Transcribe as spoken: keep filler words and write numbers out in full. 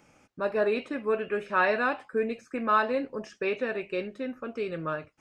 Margarete wurde durch Heirat Königsgemahlin und später Regentin von Dänemark.